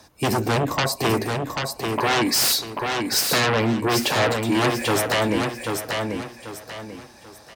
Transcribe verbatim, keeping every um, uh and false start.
It then hosted Grace, Grace, starring Richard Gere as Danny.